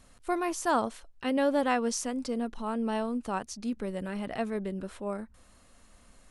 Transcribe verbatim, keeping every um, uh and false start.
For myself, I know that I was sent in upon my own thoughts deeper than I had ever been before.